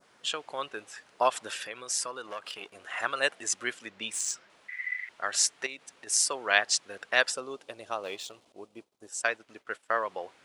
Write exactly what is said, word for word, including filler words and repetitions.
Show content of the famous soliloquy in Hamlet is briefly this. Our state is so wretched that absolute annihilation would be decidedly preferable.